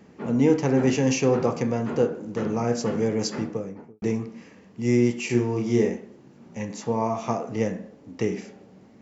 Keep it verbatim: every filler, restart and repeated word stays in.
A new television show documented the lives of various people, including Yu Zhuye and Chua Hak Lien Dave.